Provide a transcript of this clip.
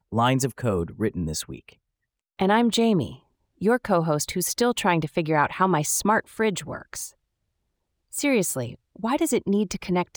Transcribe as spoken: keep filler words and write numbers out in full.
Lines of Code written this week. And I'm Jamie, your co-host who's still trying to figure out how my smart fridge works. Seriously, why does it need to connect